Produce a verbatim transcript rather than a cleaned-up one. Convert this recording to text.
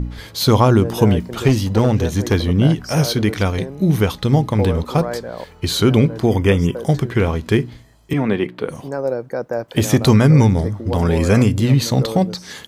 sera le premier président des États-Unis à se déclarer ouvertement comme démocrate, et ce donc pour gagner en popularité et en électeurs. Et c'est au même moment, dans les années mille huit cent trente,